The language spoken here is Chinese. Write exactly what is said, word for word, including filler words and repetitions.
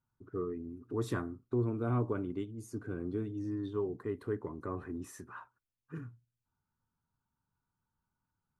可以。我想多重账号管理的意思，可能就是意思是说我可以推广告的意思吧。